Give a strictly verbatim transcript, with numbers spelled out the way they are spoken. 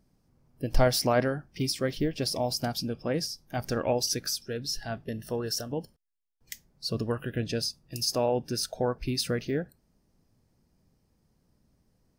The entire slider piece right here just all snaps into place after all six ribs have been fully assembled. So the worker can just install this core piece right here.